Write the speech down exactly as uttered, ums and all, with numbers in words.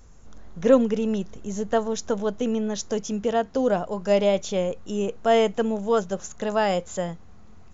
Гром гремит из-за того, что вот именно что температура о горячая, и поэтому воздух вскрывается.